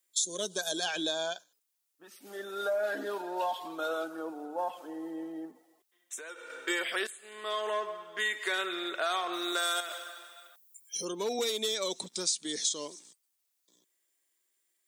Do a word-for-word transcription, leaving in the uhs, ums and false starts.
suuradda al-aclaa بسم الله الرحمن الرحيم سبح اسم ربك الأعلى حرمو ويني أو كتسبيح صو